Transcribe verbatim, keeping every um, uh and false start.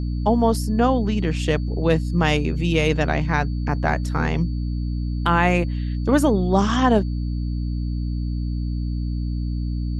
almost no leadership with my V A that I had at that time. I, there was a lot of